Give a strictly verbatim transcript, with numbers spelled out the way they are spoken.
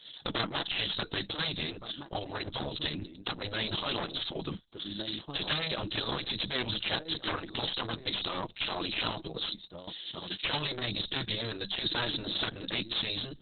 about matches that they played in or were involved in that remain highlights for them. Today I'm delighted to be able to chat to current Gloucester rugby star Charlie Sharples. Charlie made his debut in the two thousand seven eight season